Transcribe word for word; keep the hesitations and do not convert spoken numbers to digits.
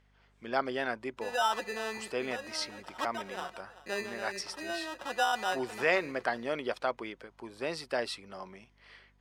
Μιλάμε για έναν τύπο που στέλνει αντισημιτικά μηνύματα, που είναι ρατσιστής, που δεν μετανιώνει για αυτά που είπε, που δεν ζητάει συγγνώμη,